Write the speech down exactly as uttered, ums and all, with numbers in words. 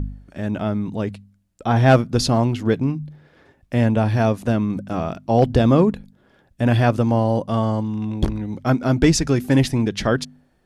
and I'm like, I have the songs written, and I have them uh, all demoed, and I have them all. Um, I'm I'm basically finishing the charts.